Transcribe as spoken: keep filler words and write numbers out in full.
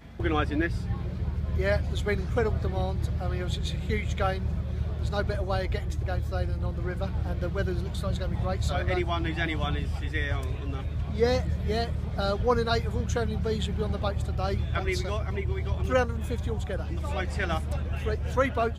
Organising this? Yeah, there's been incredible demand. I mean, it was, it's a huge game. There's no better way of getting to the game today than on the river, and the weather looks like it's going to be great. So, so anyone uh, who's anyone is, is here on, on the... Yeah, yeah. Uh, one in eight of all travelling bees will be on the boats today. How many have we got? How many have we got on three hundred and fifty the... altogether. On the flotilla? Three, three boats.